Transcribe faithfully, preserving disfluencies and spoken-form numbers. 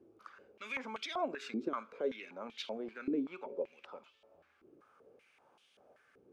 那为什么这样的形象它也能成为一个内衣广告模特呢？